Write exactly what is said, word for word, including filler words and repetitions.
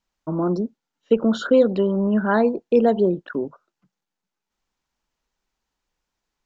Normandie fait construire des murailles et la vieille tour.